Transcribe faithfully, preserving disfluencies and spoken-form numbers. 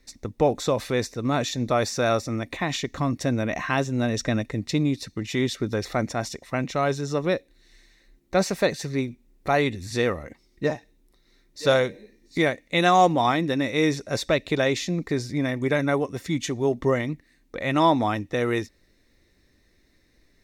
the box office, the merchandise sales, and the cache of content that it has and that it's going to continue to produce with those fantastic franchises of it, that's effectively valued at zero. Yeah. So, yeah. you know, in our mind, and it is a speculation because, you know, we don't know what the future will bring, but in our mind, there is